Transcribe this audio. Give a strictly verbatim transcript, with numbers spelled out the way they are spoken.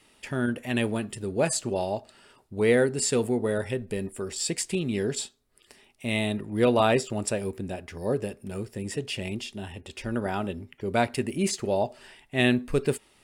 turned and I went to the west wall where the silverware had been for sixteen years, and realized once I opened that drawer that no, things had changed, and I had to turn around and go back to the east wall and put the